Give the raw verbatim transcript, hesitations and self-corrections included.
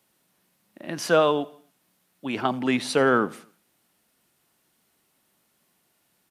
And so we humbly serve.